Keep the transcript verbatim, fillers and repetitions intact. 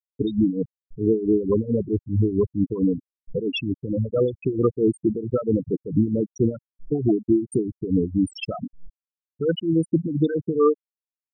країни вона на прислуговувала Вашингтоном. Речі, що нагадала, що європейські держави, наприклад, Німеччина, погоджуються у цьому зі США. Перший заступник директора